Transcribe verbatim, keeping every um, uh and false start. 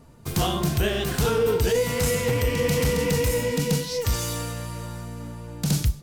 Van weg geweest.